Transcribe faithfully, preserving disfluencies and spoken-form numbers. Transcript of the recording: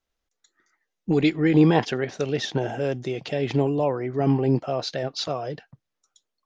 Would it really matter if the listener heard the occasional lorry rumbling past outside?